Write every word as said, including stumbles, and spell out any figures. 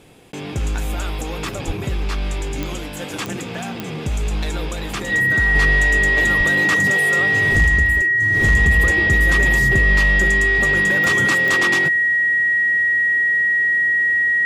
I signed for a couple million. You only touch a hundred thousand. Ain't nobody standing style. Ain't nobody want your son. Freddie bitch, I made a shit. Hope it never mind.